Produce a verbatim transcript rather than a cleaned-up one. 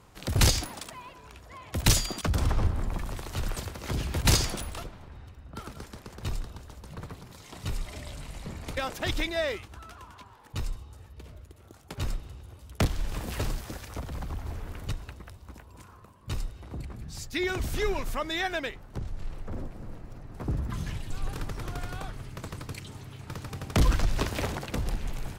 We are taking A! Steal fuel from the enemy!